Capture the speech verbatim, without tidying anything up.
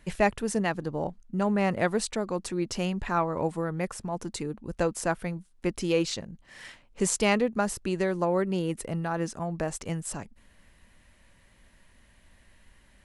Effect was inevitable. No man ever struggled to retain power over a mixed multitude without suffering vitiation. His standard must be their lower needs and not his own best insight.